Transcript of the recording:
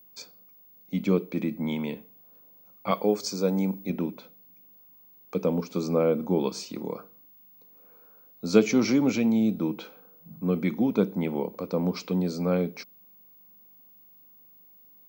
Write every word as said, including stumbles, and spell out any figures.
идет перед ними, а овцы за ним идут, потому что знают голос его. За чужим же не идут, но бегут от него, потому что не знают